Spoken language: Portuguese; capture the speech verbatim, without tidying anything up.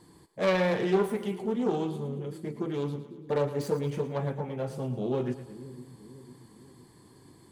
É, e eu fiquei curioso, eu fiquei curioso para ver se alguém tinha alguma recomendação boa desse.